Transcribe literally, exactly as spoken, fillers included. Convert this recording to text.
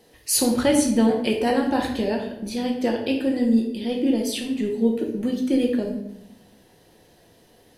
Son président est Alain Parker, directeur économie et régulation du groupe Bouygues Telecom.